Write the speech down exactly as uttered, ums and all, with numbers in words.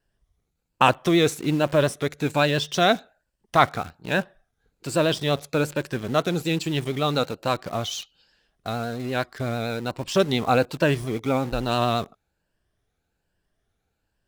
A tu jest inna perspektywa jeszcze, taka, nie? To zależnie od perspektywy. Na tym zdjęciu nie wygląda to tak aż e, jak e, na poprzednim, ale tutaj wygląda na